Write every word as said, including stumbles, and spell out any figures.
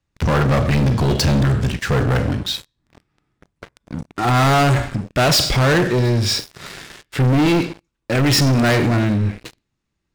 part about being the goaltender of the Detroit Red Wings? Uh, the best part is, for me, every single night when